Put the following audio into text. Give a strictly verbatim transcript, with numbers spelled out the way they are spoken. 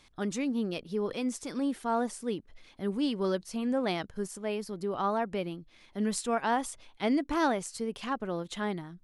On drinking it he will instantly fall asleep, and we will obtain the lamp whose slaves will do all our bidding, and restore us and the palace to the capital of China.